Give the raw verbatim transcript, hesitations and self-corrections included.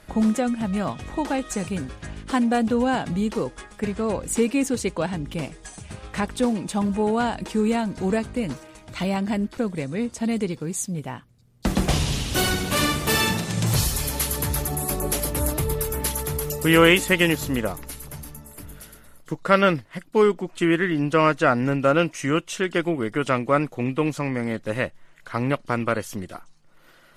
공정하며 포괄적인 한반도와 미국 그리고 세계 소식과 함께 각종 정보와 교양, 오락 등 다양한 프로그램을 전해드리고 있습니다. 브이오에이 세계뉴스입니다. 북한은 핵보유국 지위를 인정하지 않는다는 주요 칠 개국 외교장관 공동성명에 대해 강력 반발했습니다.